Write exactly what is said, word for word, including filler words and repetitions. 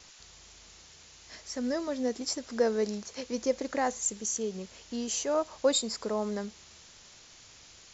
Со мной можно отлично поговорить, ведь я прекрасный собеседник и еще очень скромно.